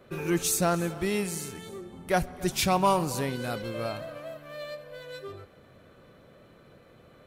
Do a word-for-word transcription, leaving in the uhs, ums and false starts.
Rüksəni biz qətti kaman Zeynəbivə.